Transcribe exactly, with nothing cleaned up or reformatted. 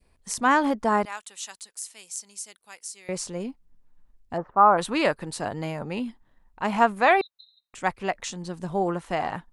The smile had died out of Shattuck's face, and he said quite seriously, "As far as we are concerned, Naomi, I have very recollections of the whole affair.